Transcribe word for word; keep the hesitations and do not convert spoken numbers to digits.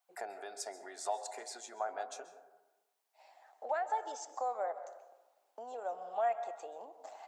convincing results cases you might mention? Once I discovered neuromarketing,